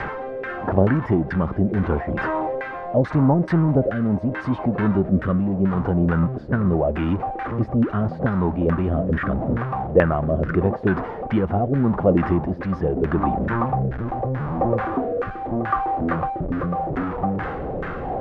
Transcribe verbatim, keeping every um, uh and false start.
Qualität macht den Unterschied. Aus dem neunzehnhunderteinundsiebzig gegründeten Familienunternehmen Stano A G ist die A-Stano GmbH entstanden. Der Name hat gewechselt, die Erfahrung und Qualität ist dieselbe geblieben.